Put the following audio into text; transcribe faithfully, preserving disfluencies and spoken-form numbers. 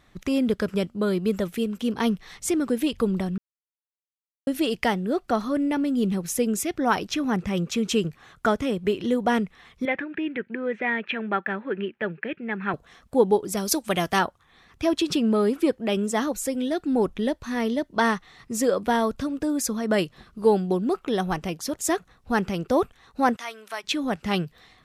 Đầu tiên được cập nhật bởi biên tập viên Kim Anh. Xin mời quý vị cùng đón. Quý vị, cả nước có hơn năm mươi nghìn học sinh xếp loại chưa hoàn thành chương trình, có thể bị lưu ban, là thông tin được đưa ra trong báo cáo hội nghị tổng kết năm học của Bộ Giáo dục và Đào tạo. Theo chương trình mới, việc đánh giá học sinh lớp một, lớp hai, lớp ba dựa vào thông tư số hai mươi bảy gồm bốn mức là hoàn thành xuất sắc, hoàn thành tốt, hoàn thành và chưa hoàn thành.